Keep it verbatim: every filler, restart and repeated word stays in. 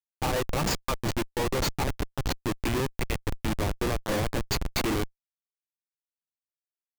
Además, participó dos años consecutivos en el Festival de la Nueva Canción chilena.